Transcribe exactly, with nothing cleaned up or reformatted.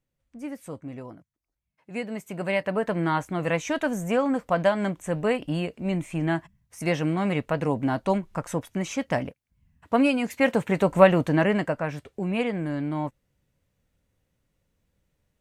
девятьсот миллионов. Ведомости говорят об этом на основе расчетов, сделанных по данным ЦБ и Минфина. В свежем номере подробно о том, как, собственно, считали. По мнению экспертов, приток валюты на рынок окажет умеренную, но